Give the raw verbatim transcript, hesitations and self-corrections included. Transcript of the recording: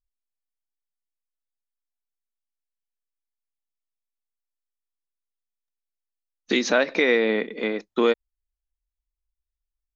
Sí, sabes que eh, estuve